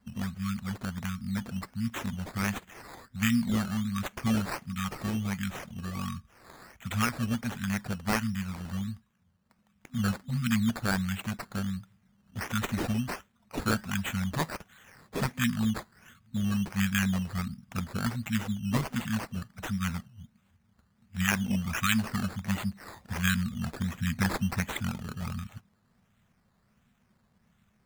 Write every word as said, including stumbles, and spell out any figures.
und wollen euch da wieder mit ins Boot ziehen. Das heißt, wenn ihr irgendwas Tolles oder Trauriges oder total Verrücktes erlebt habt während dieser Saison und das unbedingt mitteilen möchtet, dann ist das die Chance. Schreibt einen schönen Text, schickt ihn uns und wir werden ihn dann, dann veröffentlichen. Lustig ist, beziehungsweise wir werden ihn wahrscheinlich veröffentlichen und werden natürlich die besten Texte äh,